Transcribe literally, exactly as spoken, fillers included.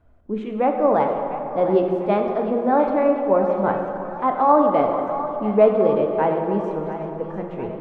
We should recollect that the extent of the military force must, at all events, be regulated by the resources of the country.